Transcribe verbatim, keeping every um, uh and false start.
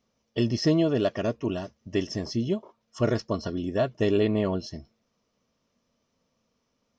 El diseño de la carátula del sencillo fue responsabilidad de Lene Olsen.